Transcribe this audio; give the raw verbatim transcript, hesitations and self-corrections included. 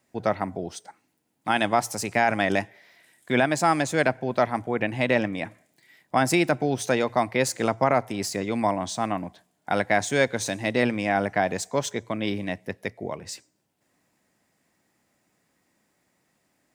puutarhan puusta. Nainen vastasi käärmeelle, kyllä me saamme syödä puutarhan puiden hedelmiä, vain siitä puusta, joka on keskellä paratiisia, Jumala on sanonut, älkää syökö sen hedelmiä, älkää edes koskeko niihin, ettette kuolisi.